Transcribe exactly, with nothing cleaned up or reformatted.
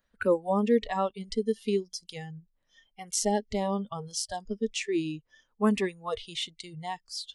Ko wandered out into the fields again, and sat down on the stump of a tree, wondering what he should do next.